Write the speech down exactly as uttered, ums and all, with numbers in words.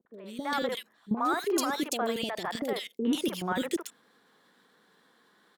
എല്ലാവരും മാറ്റി മാറ്റി പറയുന്ന കഥകൾ എനിക്ക് മടുത്തു.